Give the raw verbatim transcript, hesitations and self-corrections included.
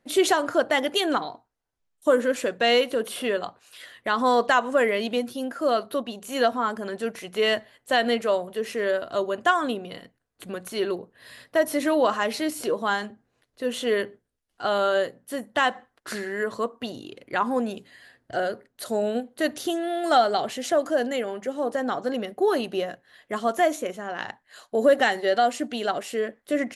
去上课带个电脑或者说水杯就去了，然后大部分人一边听课做笔记的话，可能就直接在那种就是呃文档里面怎么记录。但其实我还是喜欢就是呃自带纸和笔，然后你呃从就听了老师授课的内容之后，在脑子里面过一遍，然后再写下来，我会感觉到是比老师就是